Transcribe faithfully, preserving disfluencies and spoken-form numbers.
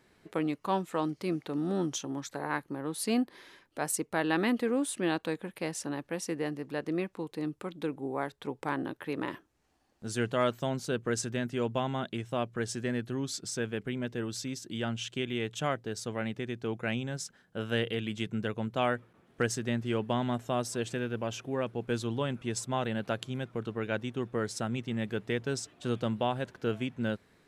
për një konfrontim të mundshëm ushtarak me Rusinë, pasi Parlamenti rus miratoi kërkesën e presidentit Vladimir Putin për dërguar trupa në Krime. Zyrtarët thonë se presidenti Obama i tha presidentit rus se veprimet e Rusisë janë shkelje e qartë e sovranitetit të Ukrainës dhe e ligjit ndërkombëtar. Presidenti Obama tha se Shtetet e Bashkuara po pezullojnë pjesëmarrjen e takimet për të përgatitur për samitin e G8-s që do të mbahet këtë vit në